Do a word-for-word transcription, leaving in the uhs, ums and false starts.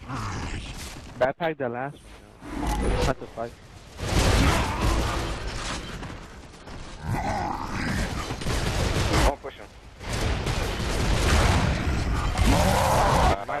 Backpack the last one. Not the fight. Don't push him.